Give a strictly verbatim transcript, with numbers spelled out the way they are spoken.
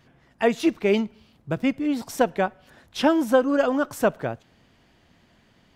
ئەی چی بکەین بە پێی پێویست قسە بکە چەند زەرورە ئەوە قسە بکات